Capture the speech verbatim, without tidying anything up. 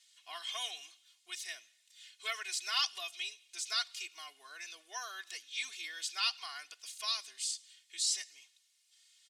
our home with him. Whoever does not love me does not keep my word, and the word that you hear is not mine, but the Father's who sent me.